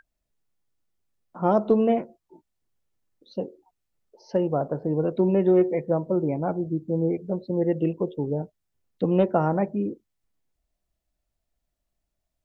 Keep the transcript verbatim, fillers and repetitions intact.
हाँ तुमने सही, सही बात है, सही बात है। तुमने जो एक एग्जांपल दिया ना अभी बीच में, एकदम से मेरे दिल को छू गया। तुमने कहा ना कि